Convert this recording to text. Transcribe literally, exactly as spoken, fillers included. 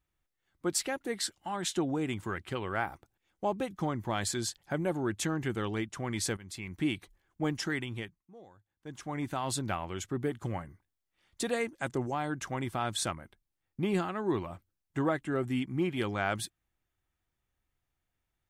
But skeptics are still waiting for a killer app, while Bitcoin prices have never returned to their late twenty seventeen peak, when trading hit more than twenty thousand dollars per Bitcoin. Today at the Wired twenty-five Summit, Nihan Arula, director of the Media Labs